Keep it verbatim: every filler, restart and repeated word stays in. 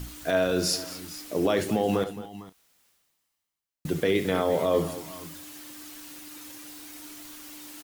as a life moment debate now of